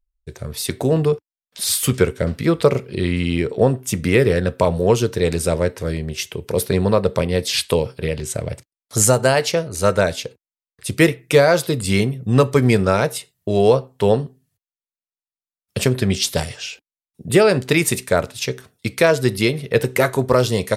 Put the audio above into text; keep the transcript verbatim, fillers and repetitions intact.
там, в секунду. Суперкомпьютер, и он тебе реально поможет реализовать твою мечту. Просто ему надо понять, что реализовать. Задача, задача. Теперь каждый день напоминать о том, о чем ты мечтаешь. Делаем тридцать карточек, и каждый день это как упражнение, как